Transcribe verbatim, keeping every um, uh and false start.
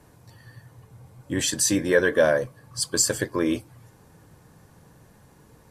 You should see the other guy, specifically...